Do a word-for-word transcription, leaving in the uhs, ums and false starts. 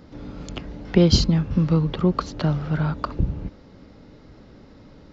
песня был друг стал враг